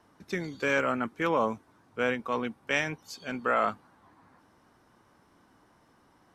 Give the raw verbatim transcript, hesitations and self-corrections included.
Sitting there on a pillow, wearing only pants and bra.